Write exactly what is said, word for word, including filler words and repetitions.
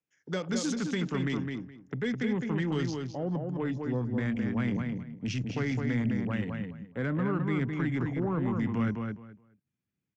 No, this, no, is, this the is the thing for me. For me. The big the thing, thing for me was, was all the boys loved Mandy Lane, Lane, and she plays Mandy Lane. Lane. And I remember, I remember it being a pretty good horror movie, but